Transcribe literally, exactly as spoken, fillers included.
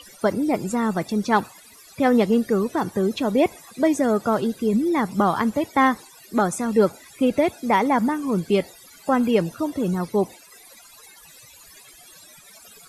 vẫn nhận ra và trân trọng. Theo nhà nghiên cứu Phạm Tứ cho biết, bây giờ có ý kiến là bỏ ăn Tết ta, bỏ sao được khi Tết đã là mang hồn Việt, quan điểm không thể nào gục.